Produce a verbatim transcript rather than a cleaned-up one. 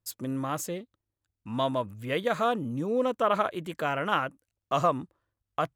अस्मिन् मासे मम व्ययः न्यूनतरः इति कारणात् अहम् अत्यन्तुष्टः अस्मि।